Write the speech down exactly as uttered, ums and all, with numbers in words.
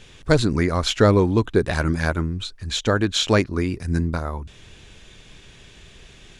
Presently, Ostrello looked at Adam Adams and started slightly and then bowed.